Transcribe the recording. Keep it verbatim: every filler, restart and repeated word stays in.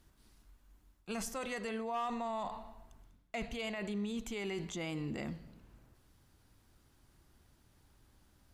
La storia dell'uomo è piena di miti e leggende.